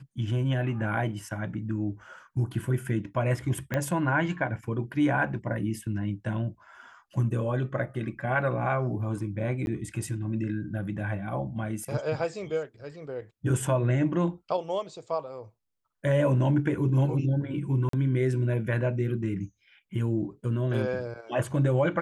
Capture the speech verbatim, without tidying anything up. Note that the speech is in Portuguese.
genialidade, sabe, do o que foi feito. Parece que os personagens, cara, foram criados para isso, né? Então, quando eu olho para aquele cara lá, o Rosenberg, eu esqueci o nome dele na vida real, mas eu, É, é Heisenberg, Heisenberg. eu só lembro Ah, o nome você fala. ó, é o nome, pe- o nome, o o- nome, o nome mesmo, né, verdadeiro dele. Eu, eu não lembro. É, Mas quando eu olho para